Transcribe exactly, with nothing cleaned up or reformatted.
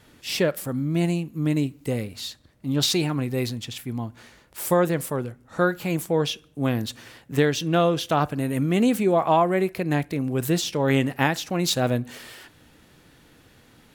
ship for many, many days. And you'll see how many days in just a few moments. Further and further, hurricane force winds. There's no stopping it. And many of you are already connecting with this story in Acts twenty-seven.